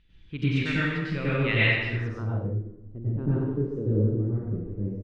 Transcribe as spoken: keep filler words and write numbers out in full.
He determined to go get to his father, and found Priscilla in the marketplace.